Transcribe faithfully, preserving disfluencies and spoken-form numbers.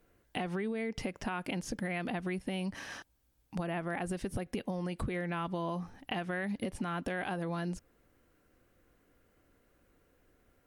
everywhere, TikTok, Instagram, everything, whatever, as if it's like the only queer novel ever. It's not. There are other ones.